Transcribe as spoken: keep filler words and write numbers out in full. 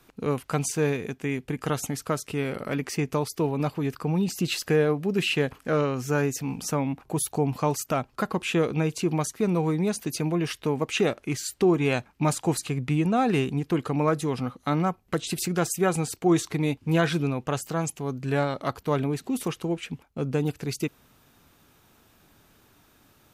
в конце этой прекрасной сказки Алексея Толстого находит коммунистическое будущее за этим самым куском холста. Как вообще найти в Москве новое место, тем более, что вообще история московских биеннале, не только молодежных, она почти всегда связана с поисками неожиданного пространства для актуального искусства, что, в общем, до некоторой степени